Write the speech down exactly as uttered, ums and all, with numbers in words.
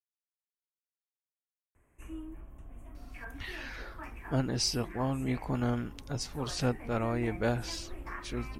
من استقبال می کنم از فرصت برای بحث.